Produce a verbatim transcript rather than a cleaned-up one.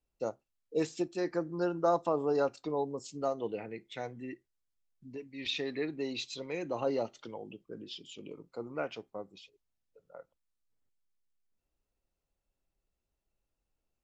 estetiğe kadınların daha fazla yatkın olmasından dolayı, hani kendi de bir şeyleri değiştirmeye daha yatkın oldukları için söylüyorum. Kadınlar çok fazla şey.